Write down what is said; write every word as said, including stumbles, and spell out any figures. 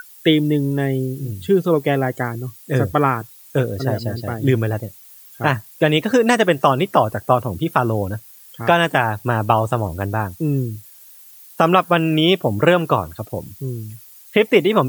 ธีมนึงในชื่อสโลแกนรายการเนาะสัตว์ประหลาดเออใช่ๆๆลืมไปแล้วเนี่ยอ่ะอันนี้ก็คือน่าจะเป็นตอนที่ต่อจากตอนของพี่ฟาโรนะก็น่าจะมาเบาสมองกันบ้างอืมสำหรับวันนี้ผมเริ่มก่อนครับผมอืมคลิปติดที่ผม